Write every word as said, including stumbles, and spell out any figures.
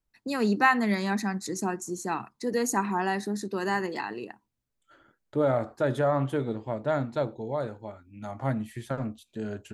你有一半的人要上职校、技校，这对小孩来说是多大的压力啊！对啊，再加上这个的话，但在国外的话，哪怕你去上呃